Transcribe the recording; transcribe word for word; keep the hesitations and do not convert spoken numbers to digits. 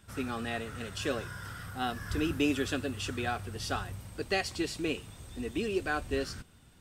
thing on that in, in a chili. Um, to me, beans are something that should be off to the side. But that's just me. And the beauty about this